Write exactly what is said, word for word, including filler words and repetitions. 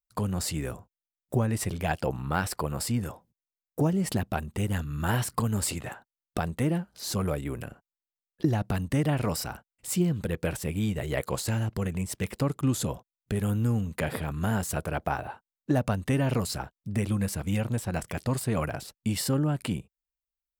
Conocido. ¿Cuál es el gato más conocido? ¿Cuál es la pantera más conocida? Pantera solo hay una. La pantera rosa, siempre perseguida y acosada por el inspector Clouseau, pero nunca jamás atrapada. La pantera rosa, de lunes a viernes a las catorce horas, y solo aquí,